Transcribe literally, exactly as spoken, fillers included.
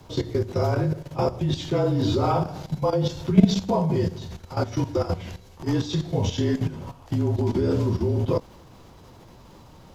secretária a fiscalizar, mas principalmente ajudar esse conselho e o governo junto a